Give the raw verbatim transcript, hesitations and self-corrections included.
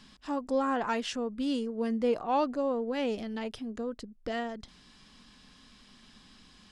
How glad I shall be when they all go away and I can go to bed.